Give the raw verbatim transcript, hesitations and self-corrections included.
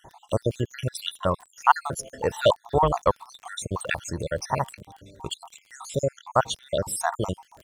But if it's just, you know, it felt more like a person was actually there attacking me, which is so much less like